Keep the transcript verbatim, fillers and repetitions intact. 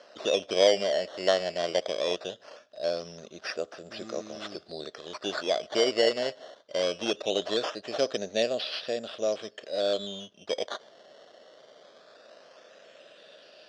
je ook dromen en verlangen naar lekker eten. Um, iets dat natuurlijk ook een stuk moeilijker is. Dus ja, Jay Wehner, uh, The Apologist. Het is ook in het Nederlands verschenen, geloof ik. Um, de